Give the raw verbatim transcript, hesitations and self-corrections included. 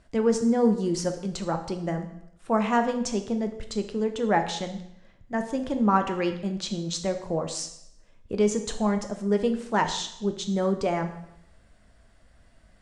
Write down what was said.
There was no use of interrupting them, for having taken a particular direction, nothing can moderate and change their course. It is a torrent of living flesh which no dam